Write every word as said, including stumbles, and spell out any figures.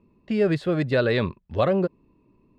భారతీయ విశ్వవిద్యాలయం, వరంగల్